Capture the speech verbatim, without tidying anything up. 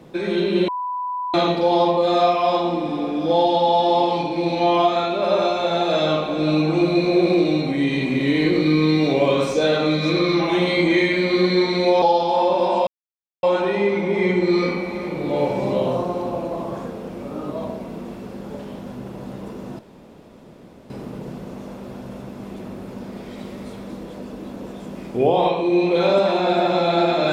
وأولئك